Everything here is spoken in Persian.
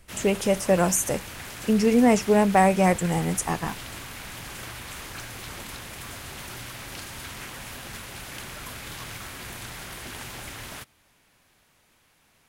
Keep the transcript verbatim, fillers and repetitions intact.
توی کتف راسته. اینجوری مجبورن برگردوننت عقب.